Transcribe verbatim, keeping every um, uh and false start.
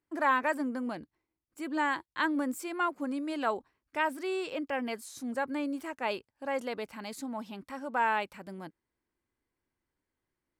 रागा जोंदोंमोन जेब्ला आं मोनसे मावख'नि मेलाव गाज्रि इन्टारनेट सुंजाबनायनि थाखाय रायज्लायबाय थानाय समाव हेंथा होबाय थादोंमोन।